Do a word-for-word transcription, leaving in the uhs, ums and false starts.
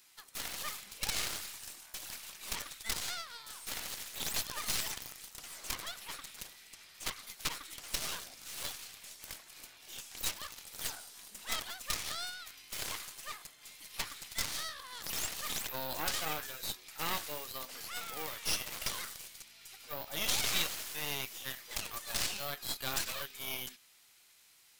I used to be a big fan of Mortal Kombat, so I just got another game.